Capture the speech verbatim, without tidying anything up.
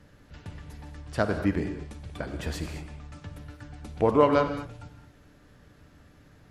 Chávez vive, la lucha sigue. Por no hablar